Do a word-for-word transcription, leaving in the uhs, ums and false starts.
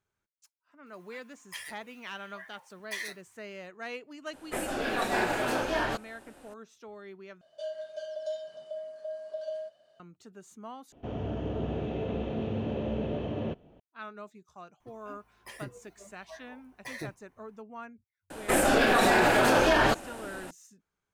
I don't know where this is heading. I don't know if that's the right way to say it, right? We like we, we have American Horror Story. We have um to the small. I don't know if you call it horror, but Succession. I think that's it, or the one where Stillers